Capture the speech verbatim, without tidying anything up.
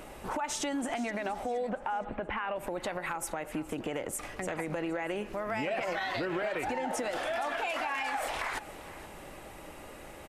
questions, and you're going to hold up the paddle for whichever housewife you think it is. Is everybody ready? We're ready. Yes, okay. We're ready. Let's get into it. Okay, guys.